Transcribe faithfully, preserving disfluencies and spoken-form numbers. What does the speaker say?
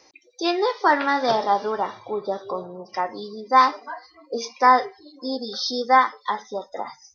Tiene forma de herradura, cuya concavidad está dirigida hacia atrás.